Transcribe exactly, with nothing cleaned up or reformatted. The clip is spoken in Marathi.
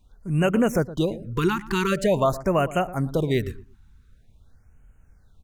नग्न सत्य, बलात्काराच्या वास्तवाचा अंतर्वेध.